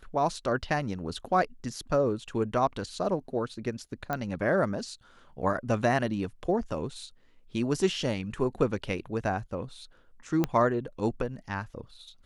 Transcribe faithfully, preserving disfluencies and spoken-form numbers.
whilst D'Artagnan was quite disposed to adopt a subtle course against the cunning of Aramis, or the vanity of Porthos, he was ashamed to equivocate with Athos, true-hearted, open Athos.